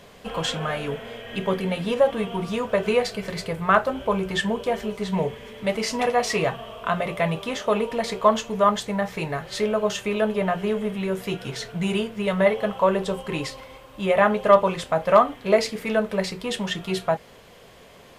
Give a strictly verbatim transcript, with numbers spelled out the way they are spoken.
είκοσι Μαΐου, υπό την αιγίδα του Υπουργείου Παιδείας και Θρησκευμάτων, Πολιτισμού και Αθλητισμού, με τη συνεργασία Αμερικανική Σχολή Κλασικών Σπουδών στην Αθήνα, Σύλλογος Φίλων Γεναδίου Βιβλιοθήκης, Ντυρί The American College of Greece, Ιερά Μητρόπολης Πατρών, Λέσχη Φίλων Κλασικής Μουσικής Πατρών.